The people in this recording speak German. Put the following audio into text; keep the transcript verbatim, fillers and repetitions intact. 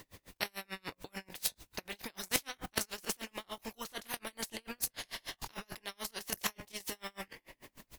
Ähm, und da bin ich mir auch sicher, also das ist ja nun mal auch ein großer Teil meines Lebens, aber genauso ist jetzt halt diese